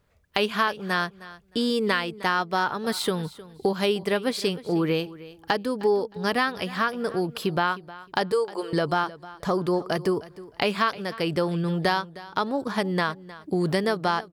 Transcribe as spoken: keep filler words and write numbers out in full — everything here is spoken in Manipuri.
ꯑꯩꯍꯥꯛꯅ ꯏ ꯅꯥꯏ ꯇꯥꯕ ꯑꯃꯁꯨꯡ ꯎꯍꯩꯗ꯭ꯔꯕꯁꯤꯡ ꯎꯔꯦ, ꯑꯗꯨꯕꯨ ꯉꯔꯥꯡ ꯑꯩꯍꯥꯛꯅ ꯎꯈꯤꯕ ꯑꯗꯨꯒꯨꯝꯂꯕ ꯊꯧꯗꯣꯛ ꯑꯗꯨ ꯑꯩꯍꯥꯛꯅ ꯀꯩꯗꯧꯅꯨꯡꯗ ꯑꯃꯨꯛ ꯍꯟꯅ ꯎꯗꯅꯕ